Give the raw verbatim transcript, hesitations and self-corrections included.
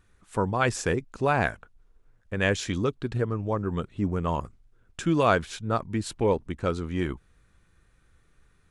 For my sake, glad." And as she looked at him in wonderment, he went on, "Two lives should not be spoilt because of you."